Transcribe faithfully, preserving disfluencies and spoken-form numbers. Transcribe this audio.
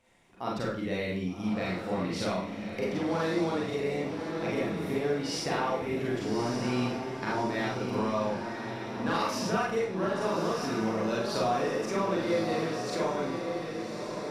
on Turkey Day, and he, he banged for me. So if you want anyone to get in, again, very stout, Idris, Lundy, Alamath, the Bro. Knox is not getting red zone looks anymore, Liv, so it's going to get in, it's going